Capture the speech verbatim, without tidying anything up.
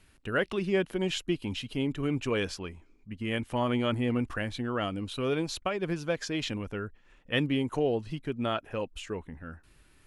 Directly he had finished speaking, she came to him joyously, began fawning on him and prancing around him, so that in spite of his vexation with her, and being cold, he could not help stroking her.